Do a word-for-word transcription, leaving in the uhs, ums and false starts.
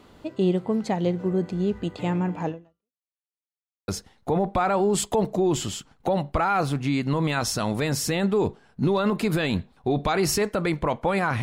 এইরকম চালের গুঁড়ো দিয়ে পিঠে আমার ভালো লাগে। Como para os concursos com prazo de nomeação vencendo no ano que vem. O parecer também propõe a